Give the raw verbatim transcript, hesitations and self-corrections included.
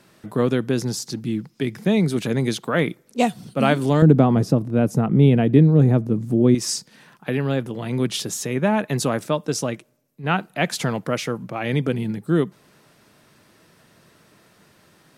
grow their business to be big things, which I think is great. Yeah. But mm-hmm. I've learned about myself that that's not me. And I didn't really have the voice. I didn't really have the language to say that. And so I felt this like, not external pressure by anybody in the group,